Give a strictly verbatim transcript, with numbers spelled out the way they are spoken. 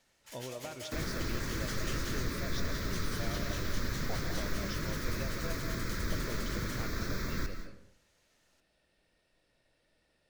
ahol a város legszebb épületeitől festették fel hatalmas maga, illetve a kolostor háromszáz négyzet